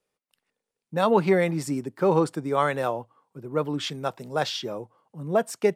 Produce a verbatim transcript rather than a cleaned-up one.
Now we'll hear Andy Z, the co-host of the R N L, or the Revolution Nothing Less show, on Let's Get